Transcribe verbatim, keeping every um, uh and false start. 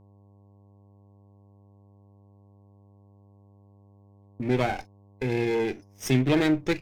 Mira, eh, simplemente